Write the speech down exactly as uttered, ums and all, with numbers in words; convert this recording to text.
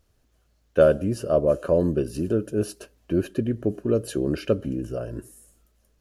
Da dies aber kaum besiedelt ist, dürfte die Population stabil sein.